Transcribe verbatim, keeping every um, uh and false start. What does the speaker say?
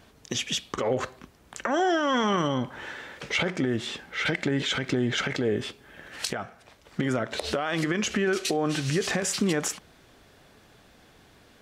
Ich, ich brauche... Ah, schrecklich, schrecklich, schrecklich, schrecklich. Ja, wie gesagt, da ein Gewinnspiel und wir testen jetzt